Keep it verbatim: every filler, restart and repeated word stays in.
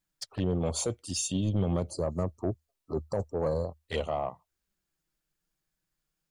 Exprimer mon scepticisme en matière d'impôts, le temporaire est rare.